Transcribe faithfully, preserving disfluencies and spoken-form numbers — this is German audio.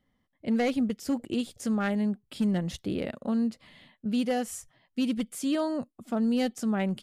in welchem Bezug ich zu meinen Kindern stehe und wie das, wie die Beziehung von mir zu meinen